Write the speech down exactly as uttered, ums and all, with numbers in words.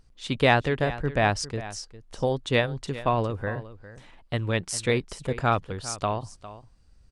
She gathered up her baskets, told Jem to follow her, and went straight to the cobbler's stall.